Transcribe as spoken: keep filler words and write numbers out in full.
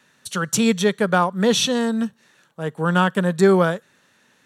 strategic about mission. Like, we're not going to do a